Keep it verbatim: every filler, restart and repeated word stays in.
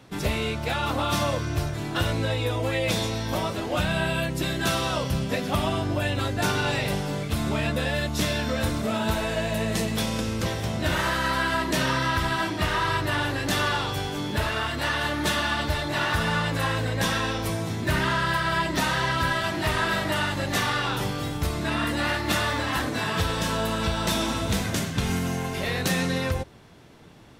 Take a hope under your wing for the world to know that home will not die where the children cry. Na na na na na na na na na na na na na na na na na na na na na.